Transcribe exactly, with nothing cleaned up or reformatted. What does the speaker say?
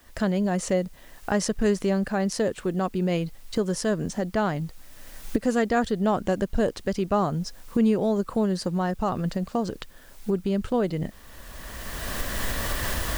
Cunning, I said, I suppose the unkind search would not be made till the servants had dined, because I doubted not that the pert Betty Barnes, who knew all the corners of my apartment and closet, would be employed in it.